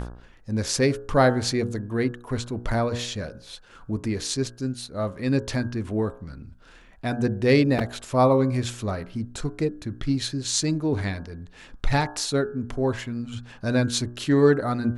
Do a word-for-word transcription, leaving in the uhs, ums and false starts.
in the safe privacy of the great Crystal Palace sheds, with the assistance of inattentive workmen, and the day next following his flight he took it to pieces single-handed, packed certain portions, and then secured on an